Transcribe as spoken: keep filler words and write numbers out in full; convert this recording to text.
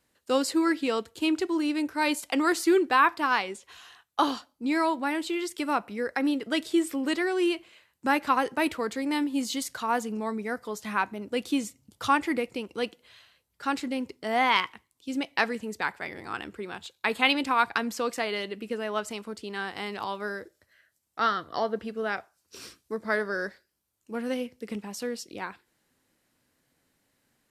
Those who were healed came to believe in Christ and were soon baptized. Oh, Nero, why don't you just give up? You're, I mean, like, he's literally, by co- by torturing them, he's just causing more miracles to happen. Like, he's contradicting, like, contradict, ugh. He's made, everything's backfiring on him, pretty much. I can't even talk. I'm so excited because I love Saint Fotina and all of her, um, all the people that were part of her, what are they? The confessors? Yeah.